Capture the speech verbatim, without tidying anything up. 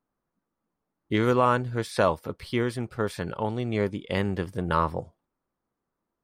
Irulan herself appears in person only near the end of the novel.